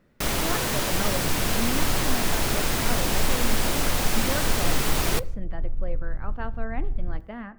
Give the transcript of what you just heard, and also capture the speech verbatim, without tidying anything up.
Synthetic flavor, alfalfa or anything like that.